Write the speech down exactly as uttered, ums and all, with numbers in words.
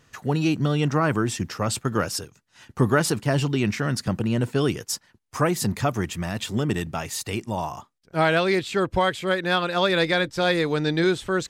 twenty-eight million drivers who trust Progressive. Progressive Casualty Insurance Company and Affiliates. Price and coverage match limited by state law. All right, Elliott Shore Parks right now. And, Elliott, I got to tell you, when the news first